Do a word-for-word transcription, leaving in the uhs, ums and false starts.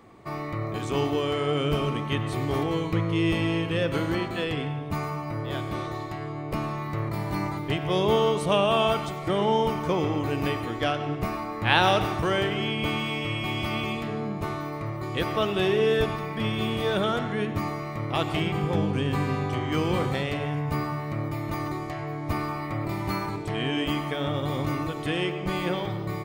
This whole world, it gets more wicked every day. Yeah. People's hearts have grown cold and they've forgotten how to pray. If I live to be a hundred, I'll keep holding to your hand till you come to take me home.